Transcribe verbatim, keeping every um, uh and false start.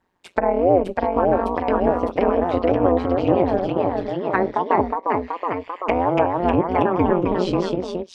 Pra ele, pra ela, ela te deu um monte de dinheiro, dinheiro, dinheiro. Aí tá bom, ela literalmente